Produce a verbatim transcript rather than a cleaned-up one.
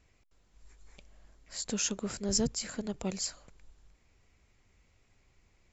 сто шагов назад тихо на пальцах